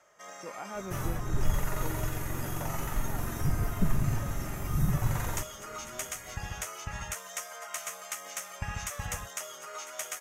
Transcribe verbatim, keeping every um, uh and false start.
So I haven't been to the